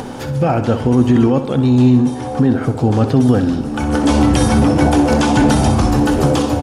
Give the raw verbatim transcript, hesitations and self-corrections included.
بعد خروج الوطنيين من حكومة الظل.